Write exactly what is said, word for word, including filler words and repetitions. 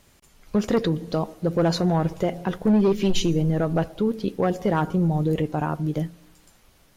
Oltretutto, dopo la sua morte, alcuni edifici vennero abbattuti o alterati in modo irreparabile.